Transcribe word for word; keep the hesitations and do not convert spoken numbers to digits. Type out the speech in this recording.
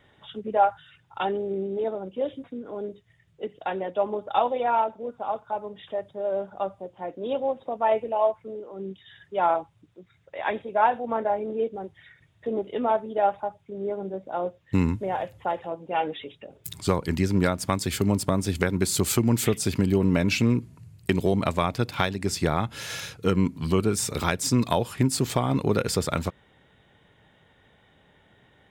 schon wieder an mehreren Kirchen und ist an der Domus Aurea, große Ausgrabungsstätte aus der Zeit Neros, vorbeigelaufen. Und ja, es ist eigentlich egal, wo man da hingeht, man findet immer wieder Faszinierendes aus hm. mehr als zweitausend Jahren Geschichte. So, in diesem Jahr zwanzig fünfundzwanzig werden bis zu fünfundvierzig Millionen Menschen in Rom erwartet. Heiliges Jahr. Ähm, würde es reizen, auch hinzufahren oder ist das einfach